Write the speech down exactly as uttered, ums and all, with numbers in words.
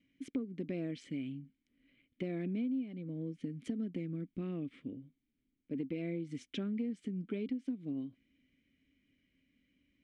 spoke the bear, saying, "There are many animals, and some of them are powerful, but the bear is the strongest and greatest of all."